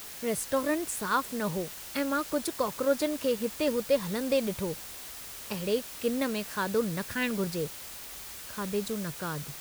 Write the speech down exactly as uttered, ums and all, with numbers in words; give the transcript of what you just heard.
Restaurant साफ़ न हो ऐं मां कुझु कॉकरोचनि खे हिते हुते हलंदे ॾिठो। अहिड़े किन में खाधो न खाइणु घुरिजे। खाधे जो नक़ादु।